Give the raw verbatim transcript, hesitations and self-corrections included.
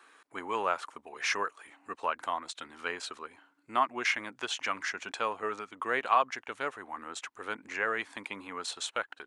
"We will ask the boy shortly," replied Coniston evasively, not wishing at this juncture to tell her that the great object of everyone was to prevent Jerry thinking he was suspected.